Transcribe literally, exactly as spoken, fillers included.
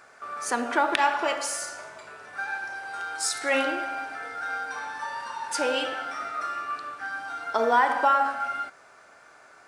some crocodile clips, spring, tape, a light bulb,